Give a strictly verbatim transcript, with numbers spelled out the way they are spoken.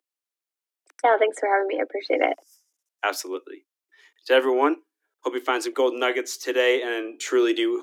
Yeah, thanks for having me. I appreciate it. Absolutely. To everyone, hope you find some golden nuggets today and truly do